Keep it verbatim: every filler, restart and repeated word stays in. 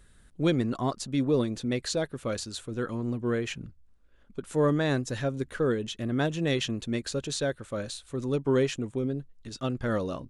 Women ought to be willing to make sacrifices for their own liberation. But for a man to have the courage and imagination to make such a sacrifice for the liberation of women is unparalleled.